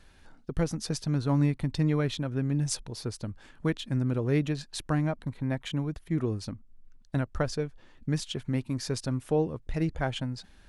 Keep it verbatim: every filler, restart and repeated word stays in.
The present system is only a continuation of the municipal system, which, in the Middle Ages, sprang up in connection with feudalism, an oppressive, mischief-making system full of petty passions